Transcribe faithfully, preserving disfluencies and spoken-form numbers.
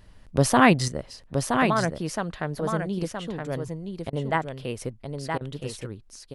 Besides this, besides the monarchy this, sometimes was in need of children, was in need of and in children, that case it and in that case the streets.